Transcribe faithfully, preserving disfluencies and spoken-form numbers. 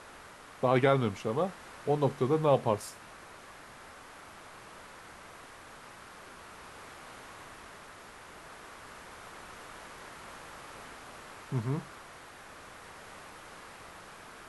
Daha gelmemiş ama. O noktada ne yaparsın? Hı hı.